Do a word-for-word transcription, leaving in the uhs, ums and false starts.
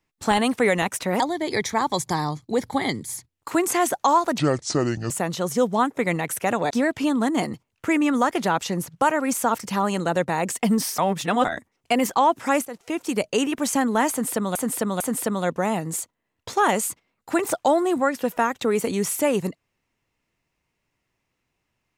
Planning for your next trip? Elevate your travel style with Quince. Quince has all the jet-setting essentials you'll want for your next getaway. European linen, premium luggage options, buttery soft Italian leather bags, and so much more. And is all priced at fifty to eighty percent less than similar than similar than similar brands. Plus, Quince only works with factories that use safe and